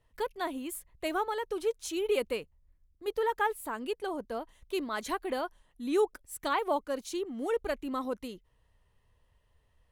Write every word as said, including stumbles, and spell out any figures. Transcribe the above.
ऐकत नाहीस तेव्हा मला तुझी चीड येते. मी तुला काल सांगितलं होतं की माझ्याकडं ल्यूक स्कायवॉकरची मूळ प्रतिमा होती.